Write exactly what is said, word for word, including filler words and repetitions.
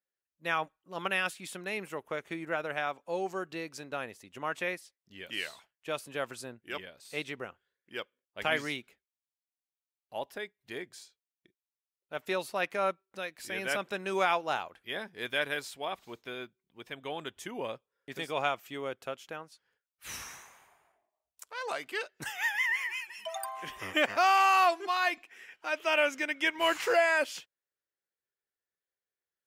Now, I'm going to ask you some names real quick. Who you'd rather have over Diggs in Dynasty? Jamar Chase? Yes. Yeah. Justin Jefferson? Yep. Yes. A J Brown? Yep. Like Tyreek? I'll take Diggs. That feels like uh like saying yeah, that, something new out loud. Yeah, that has swapped with the with him going to Tua. You think he'll have fewer touchdowns? I like it. Oh, Mike! I thought I was going to get more trash.